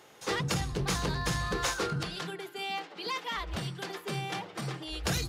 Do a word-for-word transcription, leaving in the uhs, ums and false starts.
నీ గుడిసే పిలగా నీ గుడిసే నీ గుడిసే